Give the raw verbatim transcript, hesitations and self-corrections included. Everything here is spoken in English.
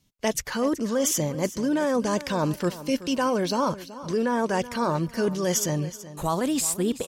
That's code LISTEN at Blue Nile dot com for fifty dollars off. Blue Nile dot com, code LISTEN. Quality sleep